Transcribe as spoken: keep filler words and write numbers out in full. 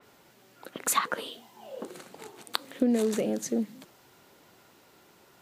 Exactly. Who knows the answer?